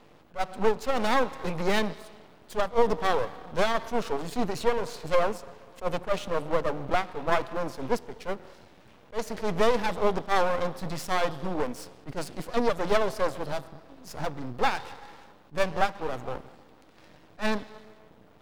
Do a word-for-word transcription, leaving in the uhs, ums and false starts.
that will turn out in the end to have all the power. They are crucial. You see these yellow cells for the question of whether black or white wins in this picture. Basically, they have all the power and to decide who wins. Because if any of the yellow cells would have, have been black, then black would have won. And